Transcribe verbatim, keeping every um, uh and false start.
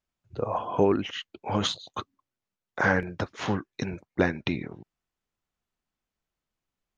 The whole husk and the full in plenty.